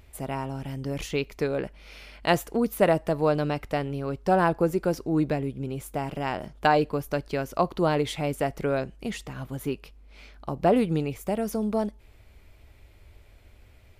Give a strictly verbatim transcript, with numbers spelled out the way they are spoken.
áll a rendőrségtől. Ezt úgy szerette volna megtenni, hogy találkozik az új belügyminiszterrel, tájékoztatja az aktuális helyzetről, és távozik. A belügyminiszter azonban